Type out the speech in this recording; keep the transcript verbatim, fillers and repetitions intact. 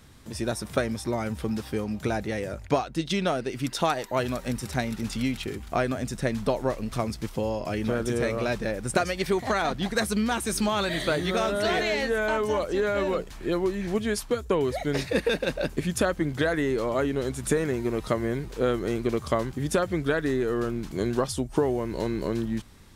Obviously, that's a famous line from the film Gladiator. But did you know that if you type "Are you not entertained" into YouTube, "Are you not entertained" dot rotten comes before "Are you not Gladiator. entertained" Gladiator? Does that make you feel proud? You, that's a massive smile on his face. You can't see it. Yeah, what? Yeah, what? Yeah, what? You, what do you expect though? It's been if you type in Gladiator, "Are you not entertained" ain't gonna come in. Um, ain't gonna come. If you type in Gladiator and, and Russell Crowe on on on YouTube.